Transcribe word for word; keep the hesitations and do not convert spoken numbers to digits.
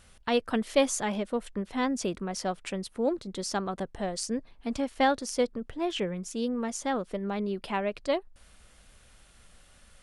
I confess I have often fancied myself transformed into some other person, and have felt a certain pleasure in seeing myself in my new character.